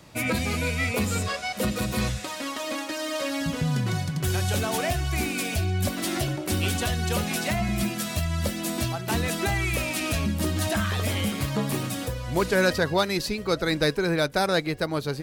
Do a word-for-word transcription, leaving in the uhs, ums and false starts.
Nacho Laurenti y Chancho D J. Mándale play. Dale. Muchas gracias, Juani. cinco treinta y tres de la tarde. Aquí estamos haciendo